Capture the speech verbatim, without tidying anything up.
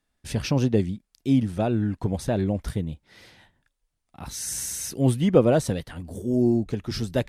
faire changer d'avis et il va l- commencer à l'entraîner. Alors, on se dit, bah voilà, ça va être un gros quelque chose